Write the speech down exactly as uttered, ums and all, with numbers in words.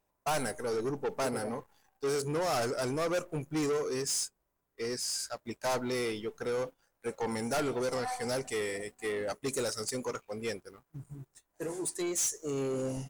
Pana, creo, del grupo Pana, ¿no? Entonces, no, al, al no haber cumplido es, es aplicable, yo creo, recomendable al gobierno regional que, que aplique la sanción correspondiente, ¿no? Pero ustedes, eh,